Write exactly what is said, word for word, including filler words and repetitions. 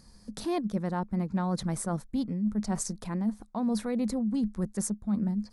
I can't give it up and acknowledge myself beaten, protested Kenneth, almost ready to weep with disappointment.